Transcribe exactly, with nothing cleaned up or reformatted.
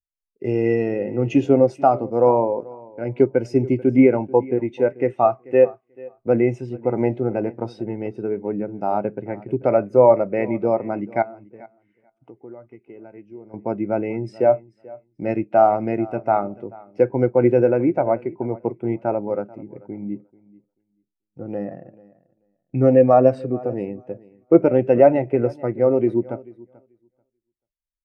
E non ci sono stato, però anche io per sentito dire, un po' per ricerche fatte, Valencia è sicuramente una delle prossime mete dove voglio andare, perché anche tutta la zona, Benidorm, Alicante, tutto quello anche che è la regione un po' di Valencia, merita, merita tanto, sia come qualità della vita, ma anche come opportunità lavorative, quindi non è, non è male assolutamente. Poi per noi italiani anche lo spagnolo risulta